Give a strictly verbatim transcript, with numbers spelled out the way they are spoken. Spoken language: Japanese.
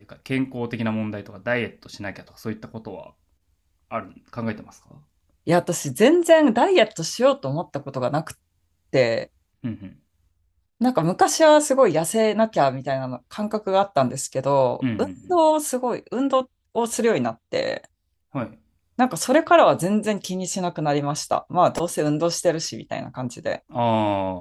か健康的な問題とかダイエットしなきゃとかそういったことはある考えてますか？いや、私全然ダイエットしようと思ったことがなくて、うんうん、なんか昔はすごい痩せなきゃみたいなの感覚があったんですけど、うんうんうん、運動をすごい運動をするようになって、はい、なんかそれからは全然気にしなくなりました。まあどうせ運動してるしみたいな感じで。あ